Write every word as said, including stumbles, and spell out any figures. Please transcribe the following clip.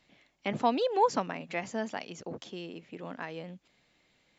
and for me most of my dresses like is okay if you don't iron